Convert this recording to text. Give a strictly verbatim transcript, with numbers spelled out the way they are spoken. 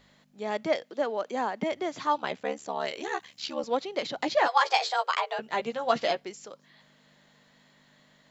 Yeah, that that was yeah, that that's how my friend saw it. Yeah, she was watching that show. Actually, I watched that show, but I don't I didn't watch the episode.